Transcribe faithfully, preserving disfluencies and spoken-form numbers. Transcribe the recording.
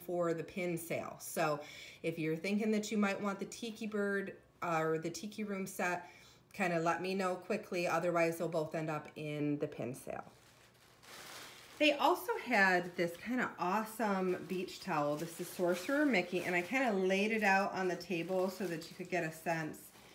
for the pin sale. So if you're thinking that you might want the Tiki Bird uh, or the Tiki Room set, kind of let me know quickly. Otherwise, they'll both end up in the pin sale. They also had this kind of awesome beach towel. This is Sorcerer Mickey, and I kind of laid it out on the table so that you could get a sense.